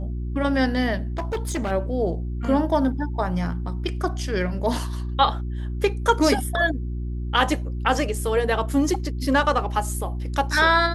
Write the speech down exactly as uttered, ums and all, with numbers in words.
그러면은 떡꼬치 말고 그런 응. 거는 팔 거 아니야. 막 피카츄 이런 거. 아, 그거 피카츄는 있어? 아직 아직 있어. 원래 내가 분식집 지나가다가 봤어. 피카츄. 아,